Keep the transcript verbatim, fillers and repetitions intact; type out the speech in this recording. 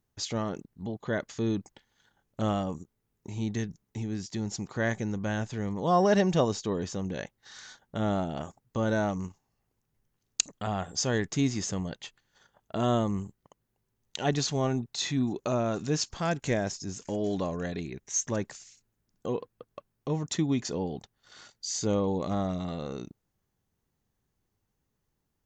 restaurant, bullcrap food. Um, he did. He was doing some crack in the bathroom. Well, I'll let him tell the story someday. Uh, but um, uh, sorry to tease you so much. Um, I just wanted to. Uh, this podcast is old already. It's like th- over two weeks old. So uh,